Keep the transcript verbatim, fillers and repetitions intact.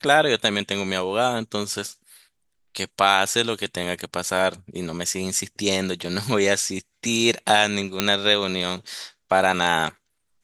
Claro, yo también tengo mi abogado, entonces que pase lo que tenga que pasar y no me siga insistiendo. Yo no voy a asistir a ninguna reunión para nada.